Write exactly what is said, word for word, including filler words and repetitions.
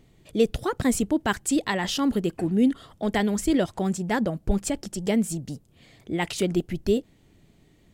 Les trois principaux partis à la Chambre des communes ont annoncé leurs candidats dans Pontiac-Kitigan-Zibi. L'actuel député